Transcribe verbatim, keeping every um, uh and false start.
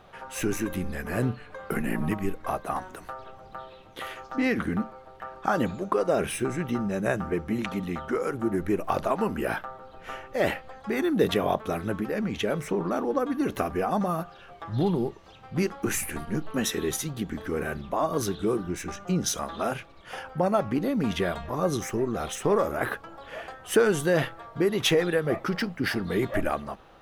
sözü dinlenen önemli bir adamdım. Bir gün, hani bu kadar sözü dinlenen ve bilgili, görgülü bir adamım ya, eh benim de cevaplarını bilemeyeceğim sorular olabilir tabii ama bunu bir üstünlük meselesi gibi gören bazı görgüsüz insanlar bana bilemeyeceğim bazı sorular sorarak sözde beni çevreme küçük düşürmeyi planlamış.